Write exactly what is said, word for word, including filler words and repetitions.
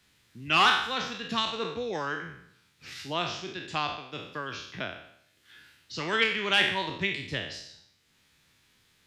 Not flush with the top of the board, flush with the top of the first cut. So we're going to do what I call the pinky test.